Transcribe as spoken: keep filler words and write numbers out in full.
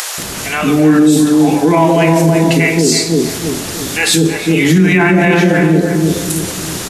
In other words, the overall length of the case. This one, usually I measure it